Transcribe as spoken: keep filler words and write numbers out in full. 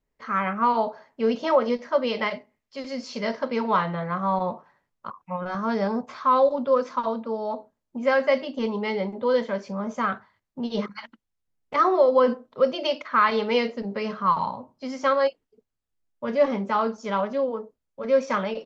他，然后有一天我就特别来，就是起得特别晚了，然后啊，然后人超多超多，你知道在地铁里面人多的时候情况下，你还，然后我我我地铁卡也没有准备好，就是相当于我就很着急了，我就我我就想了一